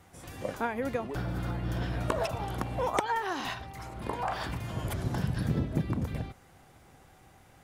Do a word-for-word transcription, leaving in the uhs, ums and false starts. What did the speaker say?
All right, here we go.